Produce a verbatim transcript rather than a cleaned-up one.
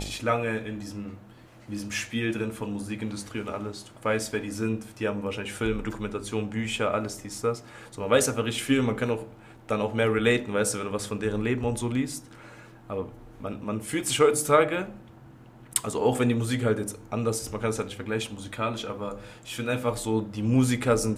richtig lange in diesem, in diesem Spiel drin von Musikindustrie und alles. Du weißt, wer die sind, die haben wahrscheinlich Filme, Dokumentation, Bücher, alles dies, das. So, man weiß einfach richtig viel, man kann auch dann auch mehr relaten, weißt du, wenn du was von deren Leben und so liest. Aber man, man fühlt sich heutzutage, also auch wenn die Musik halt jetzt anders ist, man kann es halt nicht vergleichen musikalisch, aber ich finde einfach so, die Musiker sind